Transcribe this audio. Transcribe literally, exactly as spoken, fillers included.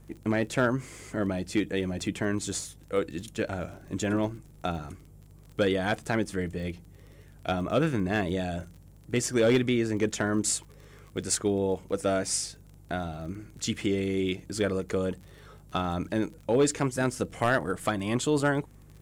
my term or my two uh, my two turns just uh, in general. Um, but yeah, at the time it's very big. Um, other than that, yeah, basically all you got to be is in good terms with the school, with us. Um, G P A has got to look good, um, and it always comes down to the part where financials aren't.